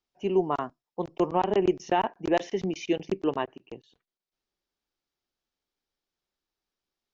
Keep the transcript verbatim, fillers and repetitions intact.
humà, on tornà a realitzar diverses missions diplomàtiques.